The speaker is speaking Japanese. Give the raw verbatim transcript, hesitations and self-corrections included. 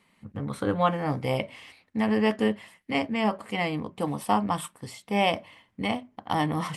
でもそれもあれなので、なるべくね、迷惑かけないようにも今日もさ、マスクして、ね、あの、